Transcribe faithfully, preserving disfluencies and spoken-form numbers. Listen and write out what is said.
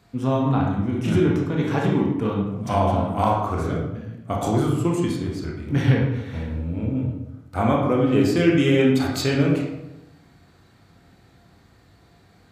잠수함은 아니고요. 기존에 네. 북한이 가지고 있던 잠수함. 아, 아 그래요? 네. 아 거기서도 쏠 수 있어요, 에스엘비. 네. 오. 다만 그러면 에스엘비엠 자체는